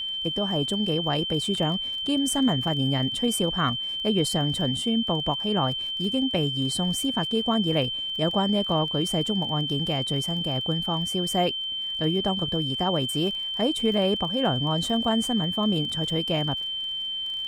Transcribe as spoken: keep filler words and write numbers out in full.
亦都係中紀委秘書長兼新聞發言人崔少鵬一月上旬宣布薄熙來已經被移送司法機關以嚟，有關呢一個舉世矚目案件嘅最新嘅官方消息。對於當局到而家為止喺處理薄熙來案相關新聞方面採取嘅物